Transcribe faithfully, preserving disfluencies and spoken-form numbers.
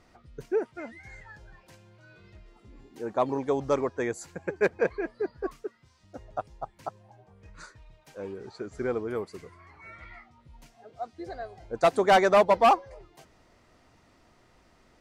কামরুলকে উদ্ধার করতে গেছে, সিরিয়ালে বসে পড়ছে তো। চাচুকে আগে দাও পাপা।